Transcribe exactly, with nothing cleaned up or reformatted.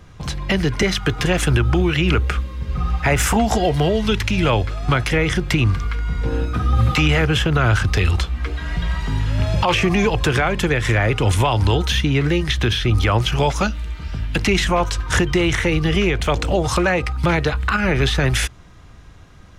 En de desbetreffende boer hielp. Hij vroeg om honderd kilo, maar kreeg er tien. Die hebben ze nageteeld. Als je nu op de Ruitenweg rijdt of wandelt, zie je links de Sint-Jansrogge. Het is wat gedegenereerd, wat ongelijk, maar de aren zijn